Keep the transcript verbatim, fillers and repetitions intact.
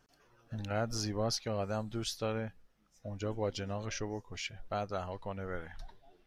انقدر زیباست که آدم دوست داره اونجا باجناقشو بکشه بعد رها کنه بره.